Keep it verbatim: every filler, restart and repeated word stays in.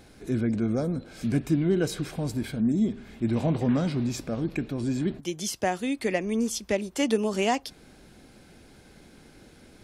évêque de Vannes, d'atténuer la souffrance des familles et de rendre hommage aux disparus de quatorze dix-huit. Des disparus que la municipalité de Mauréac